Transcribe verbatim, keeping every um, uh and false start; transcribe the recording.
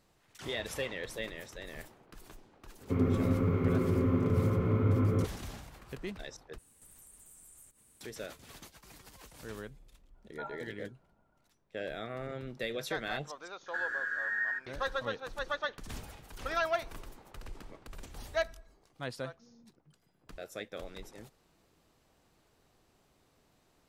Yeah, just stay near, stay near, stay near. Hit B? Nice. Hit. Reset. We're good. You're good, you're good, you're good. Okay, um, Day, what's your math? There's a solo above, um, spike, spike, spike, spike, spike, spike! twenty-nine, wait! Dead! Nice, Day. That's like the only team.